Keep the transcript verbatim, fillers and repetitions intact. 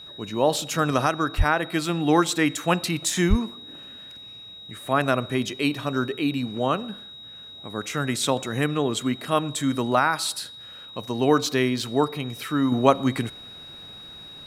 Would you also turn to the Heidelberg Catechism, Lord's Day twenty-two. You find that on page eight hundred eighty-one of our Trinity Psalter hymnal as we come to the last of the Lord's days, working through what we can